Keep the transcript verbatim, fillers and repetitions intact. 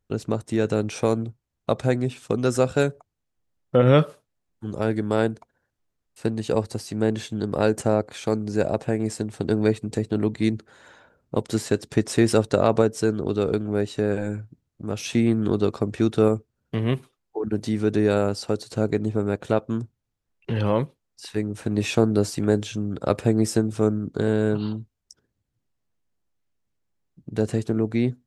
Das macht die ja dann schon abhängig von der Sache. Aha. Und allgemein finde ich auch, dass die Menschen im Alltag schon sehr abhängig sind von irgendwelchen Technologien. Ob das jetzt P Cs auf der Arbeit sind oder irgendwelche Maschinen oder Computer. Mhm. Ohne die würde ja es heutzutage nicht mehr mehr klappen. Ja. Deswegen finde ich schon, dass die Menschen abhängig sind von ähm, der Technologie.